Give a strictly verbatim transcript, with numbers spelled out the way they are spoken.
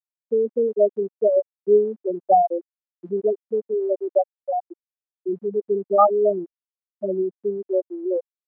Something that himself breathed and battered, and he went taking every best practice, and he had been brought around, and received every word.